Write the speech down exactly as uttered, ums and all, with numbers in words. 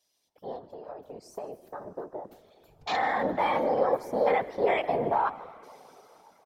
P N G or you save from Google. And then you'll see it appear in the